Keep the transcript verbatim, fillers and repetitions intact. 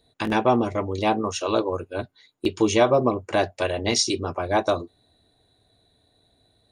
Anàvem a remullar-nos a la gorga i pujàvem al prat per enèsima vegada al